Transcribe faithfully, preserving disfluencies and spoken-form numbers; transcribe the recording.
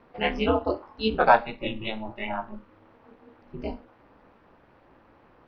Net zero. तो तीन प्रकार के इक्विलिब्रियम होते हैं यहाँ पे, ठीक है।